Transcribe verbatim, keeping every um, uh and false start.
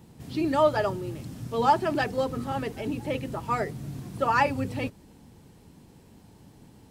She knows I don't mean it. But a lot of times I blow up in comments and he take it to heart. So I would take